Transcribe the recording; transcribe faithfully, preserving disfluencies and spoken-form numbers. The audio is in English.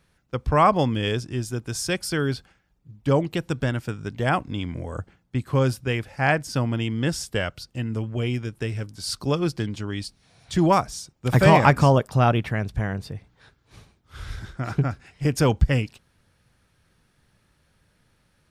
The problem is, is that the Sixers don't get the benefit of the doubt anymore because they've had so many missteps in the way that they have disclosed injuries to us, the I fans. Call, I call it cloudy transparency. It's opaque.